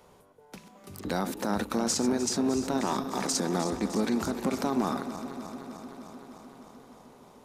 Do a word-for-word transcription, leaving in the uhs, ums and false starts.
Daftar klasemen sementara Arsenal di peringkat pertama.